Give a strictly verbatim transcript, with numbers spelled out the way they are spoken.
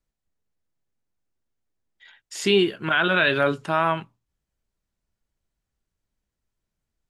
Sì, ma allora in realtà